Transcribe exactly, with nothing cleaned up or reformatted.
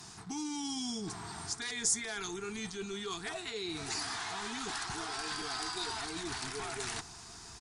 Boo! Stay in Seattle. We don't need you in New York. Hey! How are you? How are you? How are you?